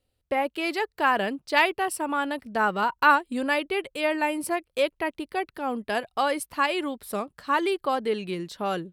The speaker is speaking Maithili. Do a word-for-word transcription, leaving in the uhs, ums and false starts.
पैकेजक कारण चारिटा समानक दावा आ यूनाइटेड एयरलाइंसक एकटा टिकट काउंटर अस्थायी रूपसँ खाली कऽ देल गेल छल।